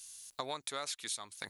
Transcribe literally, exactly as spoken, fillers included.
I want to ask you something.